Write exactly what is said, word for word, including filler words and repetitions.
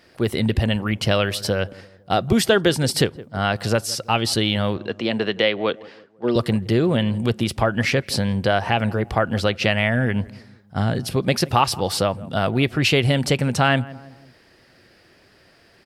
with independent retailers to uh, boost their business too, because uh, that's obviously, you know, at the end of the day what we're looking to do, and with these partnerships and uh, having great partners like Jenn-Air, and uh, it's what makes it possible. So uh, we appreciate him taking the time.